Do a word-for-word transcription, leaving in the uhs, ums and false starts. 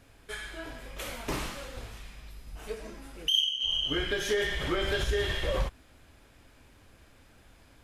Вытащить, вытащить.